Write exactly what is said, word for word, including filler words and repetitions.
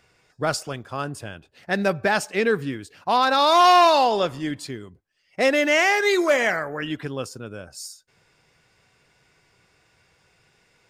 wrestling content and the best interviews on all of YouTube and in anywhere where you can listen to this.